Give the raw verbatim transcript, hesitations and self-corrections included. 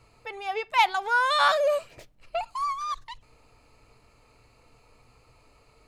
เป็นเมียพี่เป็ดแล้วมึง